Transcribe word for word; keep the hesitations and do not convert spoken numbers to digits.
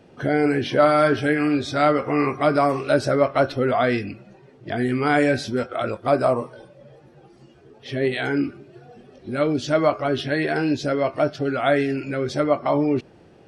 كان شيء سابق القدر لسبقته العين، يعني ما يسبق القدر شيئا، لو سبق شيئا سبقته العين، لو سبقه